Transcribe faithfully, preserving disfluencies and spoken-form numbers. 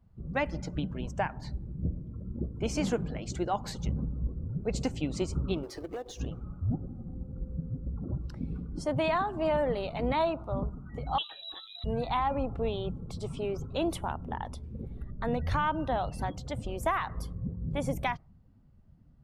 ready to be breathed out. This is replaced with oxygen, which diffuses into the bloodstream. So the alveoli enable the oxygen in the air we breathe to diffuse into our blood, and the carbon dioxide to diffuse out. This is gas.